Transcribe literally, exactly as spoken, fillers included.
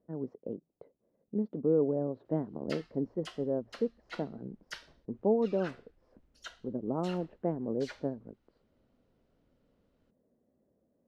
I was eight. Mister Burwell's family consisted of six sons and four daughters, with a large family of servants.